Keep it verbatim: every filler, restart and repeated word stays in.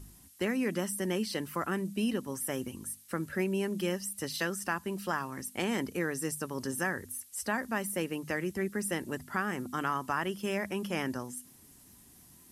They're your destination for unbeatable savings, from premium gifts to show-stopping flowers and irresistible desserts. Start by saving thirty-three percent with Prime on all body care and candles.